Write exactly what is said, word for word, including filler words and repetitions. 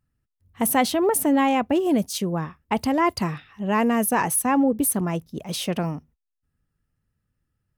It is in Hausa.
Hasashen masana ya bayyana cewa a Talata rana za a samu bisa maki ashirin.